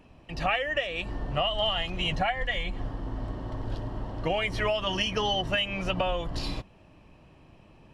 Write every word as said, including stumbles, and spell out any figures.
Entire day, not lying, the entire day, going through all the legal things about